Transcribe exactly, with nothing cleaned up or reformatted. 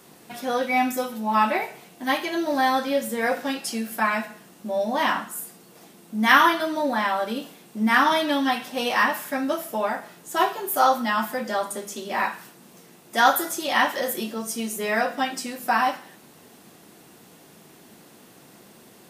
kilograms of water, and I get a molality of zero point two five moles. Now I know molality, now I know my K F from before, so I can solve now for delta T F. Delta T F is equal to zero point two five